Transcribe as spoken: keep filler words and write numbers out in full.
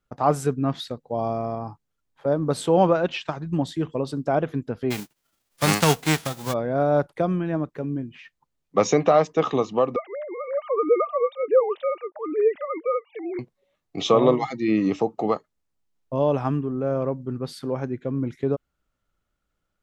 هتعذب نفسك و فاهم. بس هو ما بقتش تحديد مصير، خلاص انت عارف انت فين، فانت وكيفك بقى يا تكمل يا ما تكملش. بس انت عايز تخلص برضه ان شاء الله اه. الواحد يفكه بقى. اه الحمد لله يا رب، بس الواحد يكمل كده.